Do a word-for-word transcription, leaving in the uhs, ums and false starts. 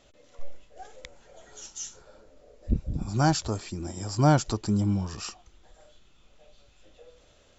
знаешь что афина я знаю что ты не можешь